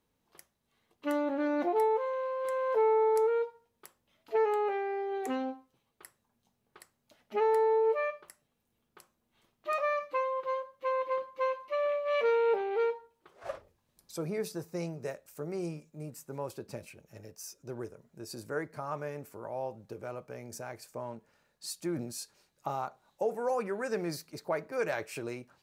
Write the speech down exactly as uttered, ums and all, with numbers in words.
So here's the thing that, for me, needs the most attention, and it's the rhythm. This is very common for all developing saxophone students. Uh, overall, your rhythm is, is quite good, actually,